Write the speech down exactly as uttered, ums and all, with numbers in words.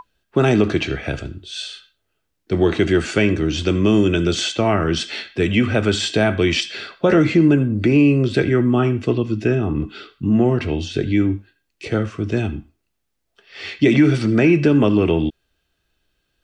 When I look at your heavens, the work of your fingers, the moon and the stars that you have established, what are human beings that you're mindful of them, mortals that you care for them? Yet you have made them a little